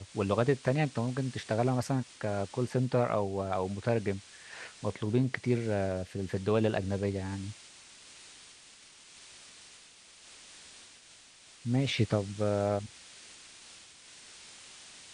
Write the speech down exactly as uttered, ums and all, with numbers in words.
واللغات التانية انت ممكن تشتغلها مثلا ككول سنتر او او مترجم، مطلوبين كتير آه، في في الدول الأجنبية يعني. ماشي طب.